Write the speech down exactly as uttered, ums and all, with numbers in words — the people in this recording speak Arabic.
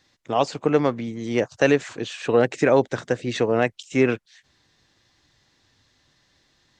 العصر كل ما بيختلف، الشغلانات كتير قوي بتختفي، شغلانات كتير.